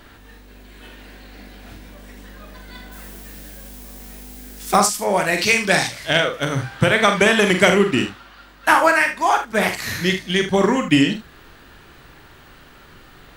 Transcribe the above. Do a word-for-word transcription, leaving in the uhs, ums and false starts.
Fast forward, I came back. Uh, uh, pereka mbele nikarudi. Now when I got back, niliporudi,